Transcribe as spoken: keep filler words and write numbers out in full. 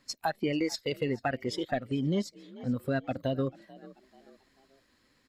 hacia el ex jefe de Parques y Jardines cuando fue apartado